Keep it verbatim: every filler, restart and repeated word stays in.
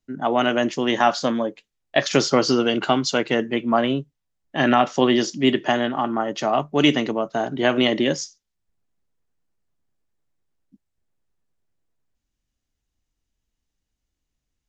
I want to eventually have some like extra sources of income so I could make money and not fully just be dependent on my job. What do you think about that? Do you have any ideas?